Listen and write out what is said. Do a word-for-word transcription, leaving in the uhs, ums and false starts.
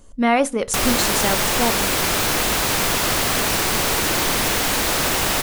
Mary's lips pinched themselves together.